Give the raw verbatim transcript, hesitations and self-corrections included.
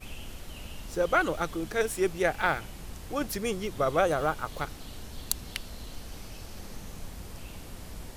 Sɛ ɛba no akonkansie bi a wontumi nyi baba yara akwa.